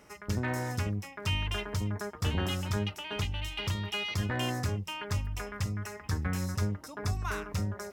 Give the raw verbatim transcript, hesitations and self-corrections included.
Sukuma.